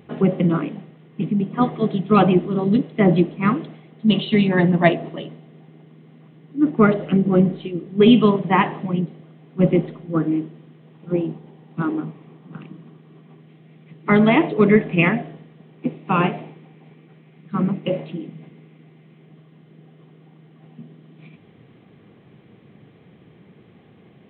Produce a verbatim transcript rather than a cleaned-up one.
with the nine. It can be helpful to draw these little loops as you count to make sure you're in the right place. And of course, I'm going to label that point with its coordinates, three, comma, nine. Our last ordered pair is five, comma, fifteen.